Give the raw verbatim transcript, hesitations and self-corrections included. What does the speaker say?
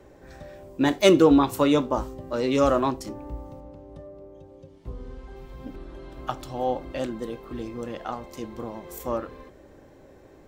Men ändå man får jobba och göra någonting. Att ha äldre kollegor är alltid bra, för